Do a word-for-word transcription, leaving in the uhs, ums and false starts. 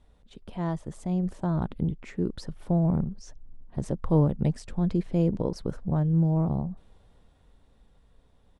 She casts the same thought into troops of forms, as a poet makes twenty fables with one moral.